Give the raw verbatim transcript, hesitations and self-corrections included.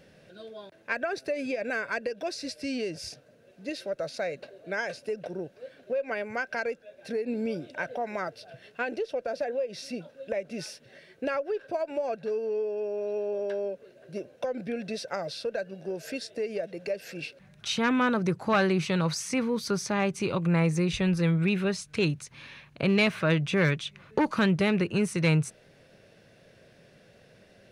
I don't stay here now. I dey go sixty years. This water side, now I stay grow. Where my ma carry train me, I come out. And this water side where you see like this. Now we pour more to come build this house so that we go fish stay here, they get fish. Chairman of the Coalition of Civil Society Organizations in Rivers State, Enefa George, who condemned the incident,